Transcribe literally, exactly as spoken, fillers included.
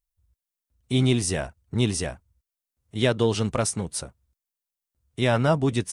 И нельзя, нельзя. Я должен проснуться. И она будет